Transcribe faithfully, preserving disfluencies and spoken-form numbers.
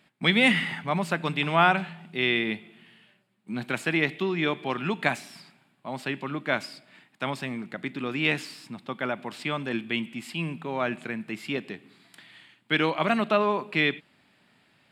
Muy bien, vamos a continuar eh, nuestra serie de estudio por Lucas. Vamos a ir por Lucas. Estamos en el capítulo diez, nos toca la porción del veinticinco al treinta y siete. Pero habrán notado que